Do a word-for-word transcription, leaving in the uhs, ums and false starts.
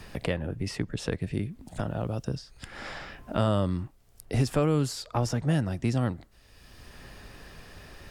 Again, it would be super sick if he found out about this. Um, his photos, I was like, man, like these aren't